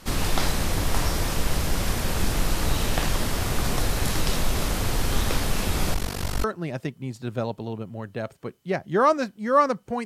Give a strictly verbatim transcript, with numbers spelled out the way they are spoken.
Certainly, I think needs to develop a little bit more depth. But yeah, you're on the you're on the point